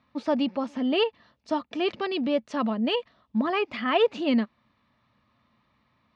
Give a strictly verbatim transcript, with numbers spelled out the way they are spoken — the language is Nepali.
औषधि पसलले चकलेट पनि बेच्छ भन्ने मलाई थाहै थिएन।